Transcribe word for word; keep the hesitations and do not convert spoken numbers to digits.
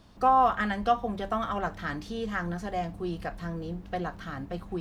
ก็อันนั้นก็คงจะต้องเอาหลักฐานที่ทางนักแสดงคุยกับทางนี้เป็นหลักฐานไปคุย